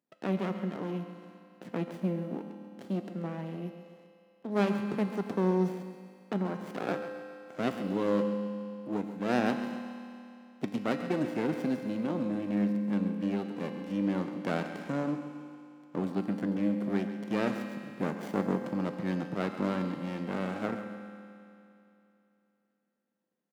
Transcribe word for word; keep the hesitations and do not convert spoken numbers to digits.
I definitely try to keep my life principles a North Star. Awesome. Well, with that, if you'd like to be on the show, send us an email, millionaires unveiled at gmail dot com. I was looking for new great guests. Got several coming up here in the pipeline, and uh, how